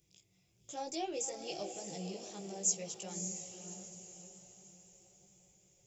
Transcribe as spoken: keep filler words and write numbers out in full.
Claudia recently opened a new Hummus restaurant